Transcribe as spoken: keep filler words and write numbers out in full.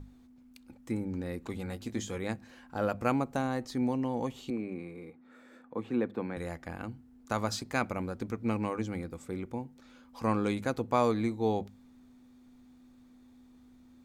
την οικογενειακή του ιστορία, αλλά πράγματα έτσι μόνο όχι, όχι λεπτομεριακά. Τα βασικά πράγματα, τι πρέπει να γνωρίζουμε για τον Φίλιππο. Χρονολογικά το πάω λίγο